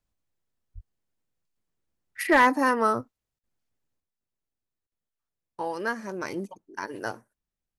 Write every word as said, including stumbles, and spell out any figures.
是 iPad 吗？哦，那还蛮简单的。